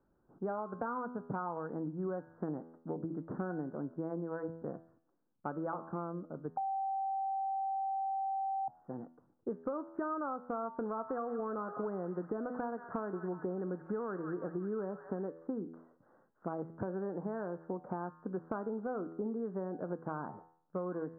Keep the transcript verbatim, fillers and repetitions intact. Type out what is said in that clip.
Y'all, the balance of power in the U S Senate will be determined on January fifth by the outcome of the Senate. If both Jon Ossoff and Raphael Warnock win, the Democratic Party will gain a majority of the U S Senate seats. Vice President Harris will cast the deciding vote in the event of a tie. Voters